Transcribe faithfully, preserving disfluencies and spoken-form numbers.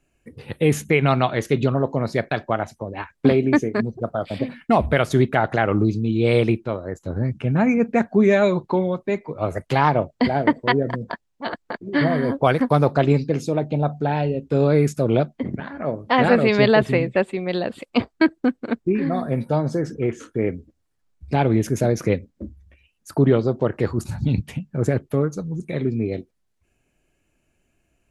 Este, no, no, es que yo no lo conocía tal cual, así como de ah, playlist de música para cantar. No, pero sí ubicaba, claro, Luis Miguel y todo esto, ¿eh? Que nadie te ha cuidado como te... cu- O sea, claro, claro, obviamente. No, de cuál- cuando caliente el sol aquí en la playa y todo esto, bla, claro, Ah, esa claro, sí me la sé, cien por ciento. esa sí me la sé. Sí, ¿no? Entonces, este, claro, y es que sabes que es curioso porque justamente, o sea, toda esa música de Luis Miguel